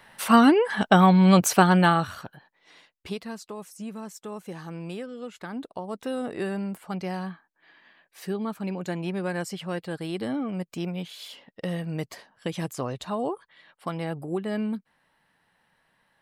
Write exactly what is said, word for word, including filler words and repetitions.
fahren, ähm, und zwar nach Petersdorf, Sieversdorf. Wir haben mehrere Standorte, ähm, von der Firma, von dem Unternehmen, über das ich heute rede, mit dem ich äh, mit Richard Soltau von der Golem